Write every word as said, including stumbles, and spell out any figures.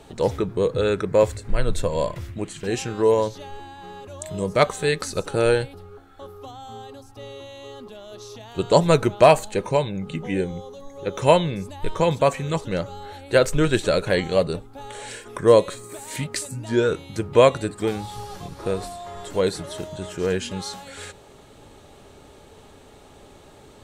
Wird auch geb äh, gebufft. Minotaur. Motivation Roar. Nur Bugfix, okay. Wird doch mal gebufft. Ja komm, gib ihm. Ja komm, ja komm, buff ihn noch mehr. Der hat's nötig, der Akai gerade. Grog, fix the, the bug that going past twice situations.